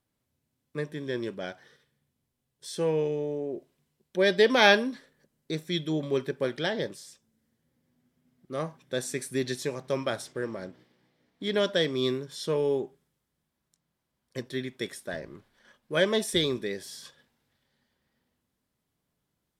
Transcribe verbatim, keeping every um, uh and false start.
Naintindihan niyo ba? So, pwede man if you do multiple clients. No? Tas six digits yung katumbas per month. You know what I mean? So, it really takes time. Why am I saying this?